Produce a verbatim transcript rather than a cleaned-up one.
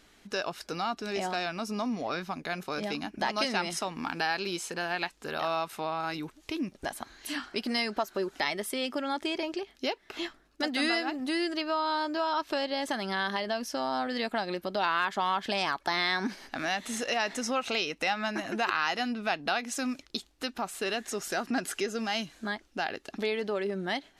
det ofte nå, at vi skal ja. gjøre noe, så nå må vi fankeren få ut ja. fingeren. Nå kommer vi. sommeren, det er lysere, det er lettere ja. å få gjort ting. Det er sant. Ja. Vi kunne jo passe på å gjort deg disse i koronatid, egentlig. Jepp. Ja. Men du, du driver og, du har, før sendinga her i dag, så har du drivet og klaget litt på at du er så sliten. Ja, men jeg, jeg er ikke så sliten, men det er en hverdag som ikke passer et sosialt menneske som meg. Nei. Det er det ikke. Blir du dårlig humør?